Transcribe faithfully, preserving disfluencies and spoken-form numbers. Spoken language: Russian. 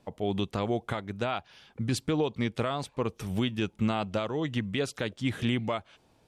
по поводу того, когда беспилотный транспорт выйдет на дороги без каких-либо